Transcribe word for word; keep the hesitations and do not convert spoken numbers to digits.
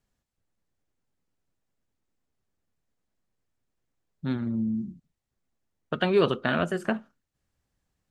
हम्म। पतंग भी हो सकता है ना वैसे इसका।